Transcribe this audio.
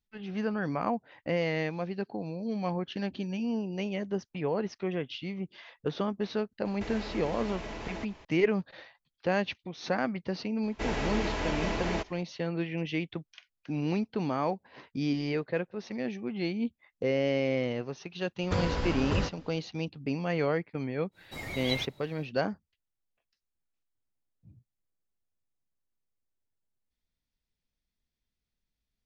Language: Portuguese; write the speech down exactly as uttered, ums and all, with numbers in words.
de vida normal, é uma vida comum, uma rotina que nem, nem é das piores que eu já tive. Eu sou uma pessoa que tá muito ansiosa o tempo inteiro, tá, tipo, sabe, tá sendo muito ruim isso pra mim, tá me influenciando de um jeito muito mal, e eu quero que você me ajude aí. É, você que já tem uma experiência, um conhecimento bem maior que o meu, é, você pode me ajudar?